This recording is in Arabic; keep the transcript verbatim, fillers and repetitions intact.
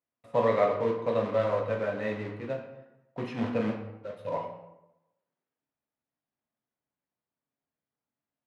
أتفرّج على كرة قدم بقى وأتابع نادي وكده، ما كنتش مهتم بده بصراحة.